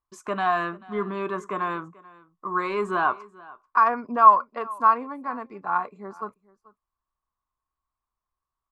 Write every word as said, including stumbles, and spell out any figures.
just gonna, your mood is gonna raise up. I'm, no, it's not even gonna be that. Here's what,